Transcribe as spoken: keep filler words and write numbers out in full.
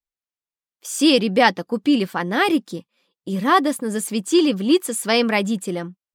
Все ребята купили фонарики и радостно засветили в лица своим родителям.